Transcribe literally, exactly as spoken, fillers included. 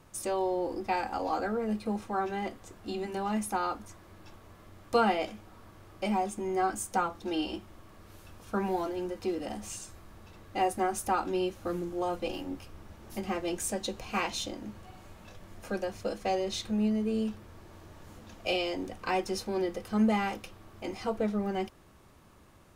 Still got a lot of ridicule from it, even though I stopped. But it has not stopped me from wanting to do this. It has not stopped me from loving and having such a passion for the foot fetish community. And I just wanted to come back and help everyone I can.